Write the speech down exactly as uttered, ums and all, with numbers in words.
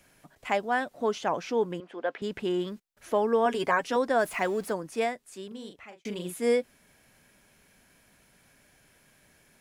台湾或少数民族的批评。佛罗里达州的财务总监吉米·派屈尼斯